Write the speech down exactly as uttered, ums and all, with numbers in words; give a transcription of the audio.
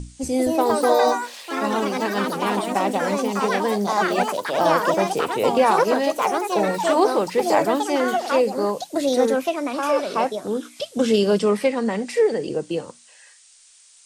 心放松，然后你看看怎么样去把甲状腺这个问题呃给它解决掉。因为嗯，据我所知，甲状腺这个不是一个就是非常难治的一个病，还不不是一个就是非常难治的一个病。